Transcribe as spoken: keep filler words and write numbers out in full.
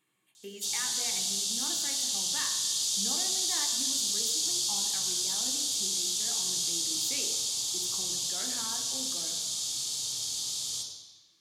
He's out there and he's not afraid to hold back. Not only that, he was recently on a reality T V show on the B B C. It's called Go Hard or Go